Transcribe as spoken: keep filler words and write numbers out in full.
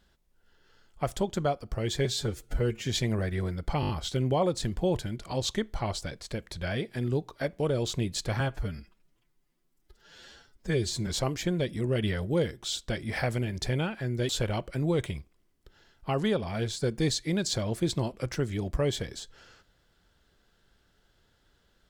I've talked about the process of purchasing a radio in the past, and while it's important, I'll skip past that step today and look at what else needs to happen. There's an assumption that your radio works, that you have an antenna and they're set up and working. I realise that this in itself is not a trivial process.